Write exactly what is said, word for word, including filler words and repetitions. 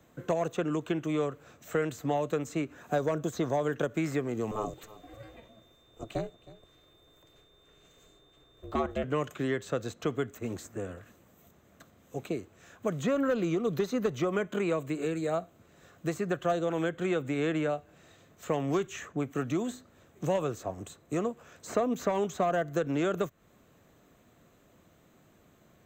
torch and look into your friend's mouth and see, I want to see vowel trapezium in your mouth. Okay? God did not create such stupid things there. Okay? But generally, you know, this is the geometry of the area. This is the trigonometry of the area from which we produce vowel sounds. You know, some sounds are at the near the